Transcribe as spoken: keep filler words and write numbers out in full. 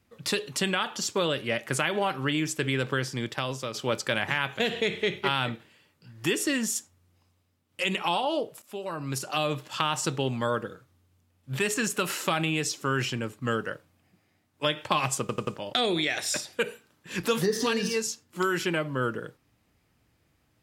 To to not to spoil it yet, because I want Reeves to be the person who tells us what's going to happen. um, this is, in all forms of possible murder, this is the funniest version of murder. Like, possible. Oh, yes. the this funniest is, version of murder.